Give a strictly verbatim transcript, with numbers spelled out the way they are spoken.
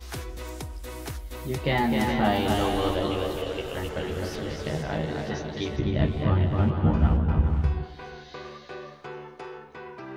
You can try lower values for different values instead. I'll just keep it at one point four now.